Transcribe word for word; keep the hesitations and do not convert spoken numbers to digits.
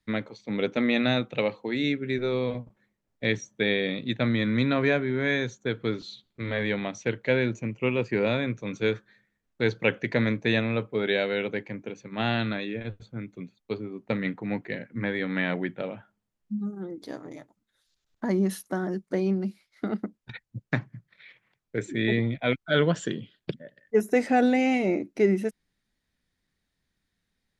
Me acostumbré también al trabajo híbrido, este, y también mi novia vive, este, pues, medio más cerca del centro de la ciudad, entonces, pues, prácticamente ya no la podría ver de que entre semana y eso, entonces, pues, eso también como que medio me agüitaba. Mm, ya veo. Ahí está el peine. Pues sí, al- algo así. Este jale que dices